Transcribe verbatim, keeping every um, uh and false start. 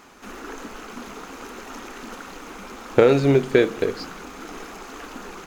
Hans mit Fairplex.